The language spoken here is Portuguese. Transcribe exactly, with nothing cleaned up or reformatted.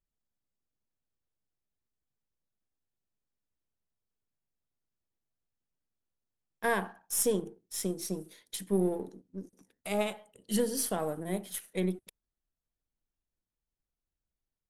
Ah, sim, sim, sim. Tipo, é, Jesus fala, né, que tipo, ele